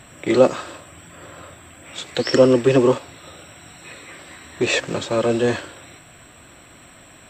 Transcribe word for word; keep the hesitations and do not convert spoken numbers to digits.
Gila, satu kiloan lebih nih bro. Wih, penasaran deh.